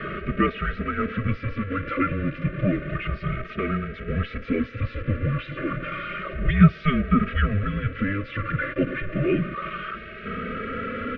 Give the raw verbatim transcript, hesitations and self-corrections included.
The best reason I have for this is in my title of the book, which is, it's not anyone's worst, it's us, this is the worst part. We assume that if we were really advanced or could help people out,